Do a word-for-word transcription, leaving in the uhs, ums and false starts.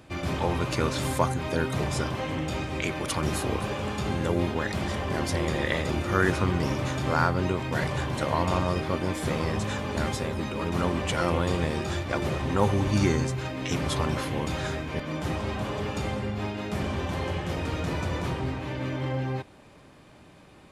Overkill's fucking third comes out April twenty-fourth. No rent. You know what I'm saying? And, and you heard it from me, live and direct, to all my motherfucking fans, you know what I'm saying, who don't even know who John Wayne is. Y'all gonna know who he is April twenty-fourth.